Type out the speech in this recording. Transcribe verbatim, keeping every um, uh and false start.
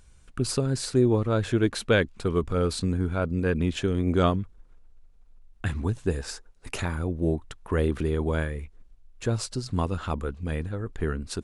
Precisely what I should expect of a person who hadn't any chewing gum. And with this, the cow walked gravely away, just as Mother Hubbard made her appearance at